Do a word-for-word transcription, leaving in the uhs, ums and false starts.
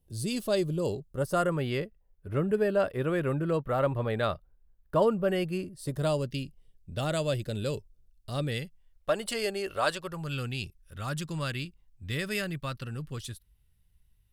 G five లో ప్రసారమయ్యే రెండువేల ఇరవై రెండులో ప్రారంభమైన కౌన్ బనేగీ శిఖరావతి ధారావాహికంలో ఆమె పనిచేయని రాజకుటుంబంలోని రాజకుమారి దేవయాని పాత్రను పోషిస్తారు.